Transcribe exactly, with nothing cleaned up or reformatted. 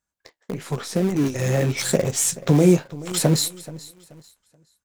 الفرسان ال- الخ- الستمية، فرسان الس-